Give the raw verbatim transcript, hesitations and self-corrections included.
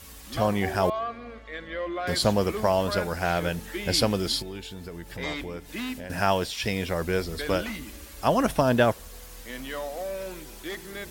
telling you how and some of the problems that we're having and some of the solutions that we've come up with and how it's changed our business. But I want to find out in your own dignity